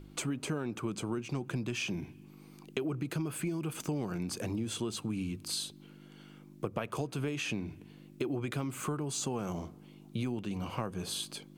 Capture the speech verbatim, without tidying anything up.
to return to its original condition, it would become a field of thorns and useless weeds. But by cultivation, it will become fertile soil, yielding a harvest.